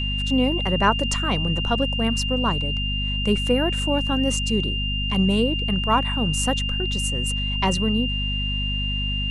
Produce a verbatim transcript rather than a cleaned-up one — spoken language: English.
Afternoon, at about the time when the public lamps were lighted, they fared forth on this duty, and made and brought home such purchases as were needed.